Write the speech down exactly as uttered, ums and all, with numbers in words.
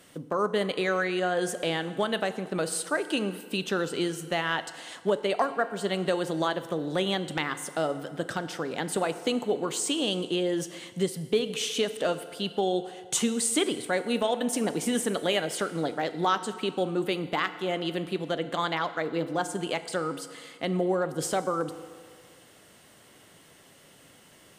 suburban areas, and one of, I think, the most striking features is that what they aren't representing, though, is a lot of the land mass of the country. And so I think what we're seeing is this big shift of people to cities, right? We've all been seeing that. We see this in Atlanta, certainly, right? Lots of people moving back in, even people that had gone out, right? We have less of the exurbs and more of the suburbs.